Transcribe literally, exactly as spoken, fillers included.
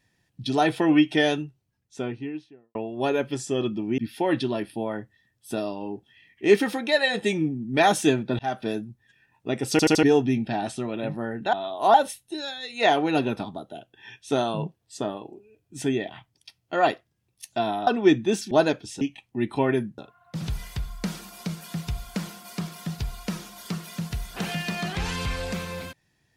July fourth weekend. So here's your one episode of the week before July fourth. So if you forget anything massive that happened, like a certain bill being passed or whatever, uh, that's, uh, yeah, we're not going to talk about that. So, so, so yeah. All right. Uh, on with this one episode recorded.